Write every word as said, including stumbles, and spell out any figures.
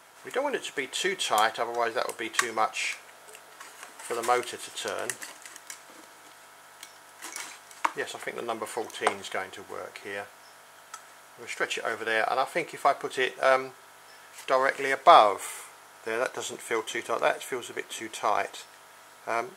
We don't want it to be too tight, otherwise that would be too much for the motor to turn. Yes, I think the number fourteen is going to work here. We'll stretch it over there, and I think if I put it um, directly above there, that doesn't feel too tight. That feels a bit too tight. Um,